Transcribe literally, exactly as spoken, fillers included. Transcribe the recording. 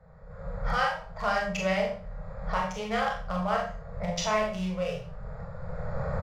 Han Tan Juan Hartinah Ahmad and Chai Yee Wei